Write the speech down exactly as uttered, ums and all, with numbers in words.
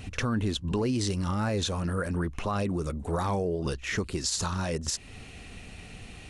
turned his blazing eyes on her and replied with a growl that shook his sides.